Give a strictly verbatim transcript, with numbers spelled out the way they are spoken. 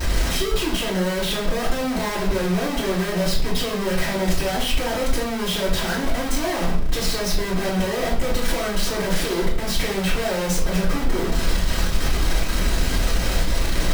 Future generation will undoubtedly wonder where this peculiar kind of thrush got its unusual tongue and tail, just as we wonder at the deformed sort of feet and strange ways of a cuckoo.